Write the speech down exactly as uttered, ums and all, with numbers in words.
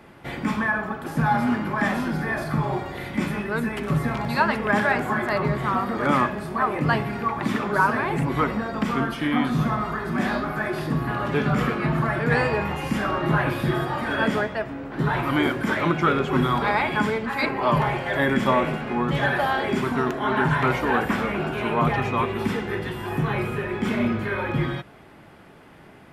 No matter what the size of the glasses, that's cool. You got like red rice inside yours, huh? Yeah. Oh, like brown rice? It's like good cheese. It's really good. That's worth it. I mean, I'm gonna try this one now. Alright, now we're gonna treat? Oh, tater tots, of course. With their, with their special like uh, sriracha sauces.